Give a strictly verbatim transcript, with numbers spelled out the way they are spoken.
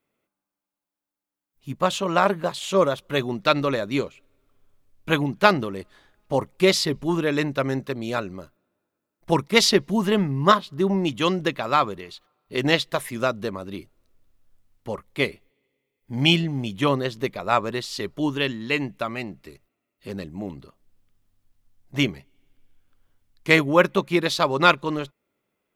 Y paso largas horas preguntándole a Dios, preguntándole por qué se pudre lentamente mi alma, por qué se pudren más de un millón de cadáveres en esta ciudad de Madrid, por qué mil millones de cadáveres se pudren lentamente en el mundo. Dime, ¿qué huerto quieres abonar con nuestro